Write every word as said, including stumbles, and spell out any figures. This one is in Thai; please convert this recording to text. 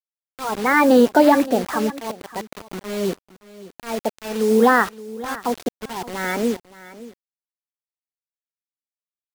ก่อนหน้านี้ก็ยังเห็นทำตัวแบบนั้นเลยใครจะไปรู้ล่ะว่าเขาคิดแบบนั้น